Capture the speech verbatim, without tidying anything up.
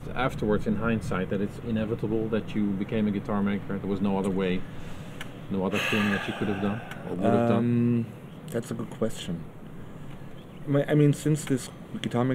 Afterwards, in hindsight, that it's inevitable that you became a guitar maker? There was no other way, no other thing that you could have done or would um, have done? That's a good question. I mean, since this guitar maker